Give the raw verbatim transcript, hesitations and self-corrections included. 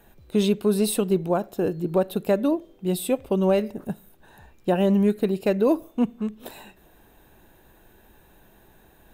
que j'ai posées sur des boîtes, des boîtes cadeaux, bien sûr, pour Noël. Il n'y a rien de mieux que les cadeaux.